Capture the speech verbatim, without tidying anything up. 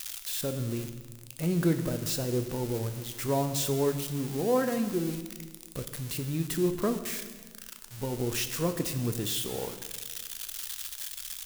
Suddenly, angered by the sight of Bobo and his drawn sword, he roared angrily, but continued to approach. Bobo struck at him with his sword.